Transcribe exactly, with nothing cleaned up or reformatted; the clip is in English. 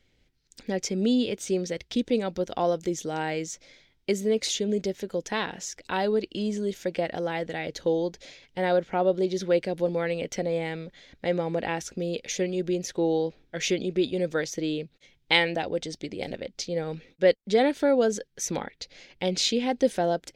Now, to me, it seems that keeping up with all of these lies is an extremely difficult task. I would easily forget a lie that I had told, and I would probably just wake up one morning at ten a.m. My mom would ask me, shouldn't you be in school, or shouldn't you be at university? And that would just be the end of it, you know. But Jennifer was smart, and she had developed